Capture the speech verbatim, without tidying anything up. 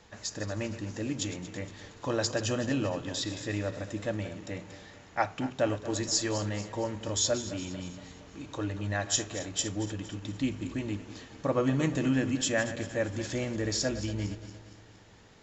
estremamente intelligente, con la stagione dell'odio si riferiva praticamente a tutta l'opposizione contro Salvini, con le minacce che ha ricevuto di tutti i tipi, quindi probabilmente lui lo dice anche per difendere Salvini